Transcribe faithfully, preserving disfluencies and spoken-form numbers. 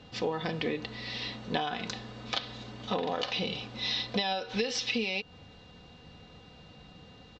four hundred nine O R P. Now this pH